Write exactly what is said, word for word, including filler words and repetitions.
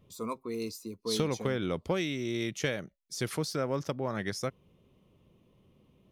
sono questi e poi Solo cioè, quello. Poi, cioè, se fosse la volta buona che sta